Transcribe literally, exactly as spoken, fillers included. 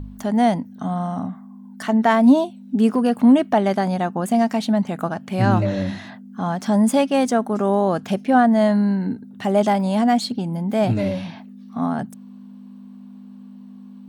저는 어, 간단히 미국의 국립발레단이라고 생각하시면 될 것 같아요. 네. 어, 전 세계적으로 대표하는 발레단이 하나씩 있는데 네. 어,